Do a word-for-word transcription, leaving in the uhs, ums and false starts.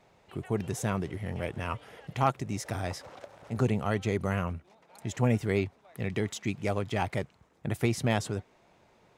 recorded the sound that you're hearing right now, and talked to these guys, including R J Brown, who's twenty-three, in a Dirt Street yellow jacket and a face mask with a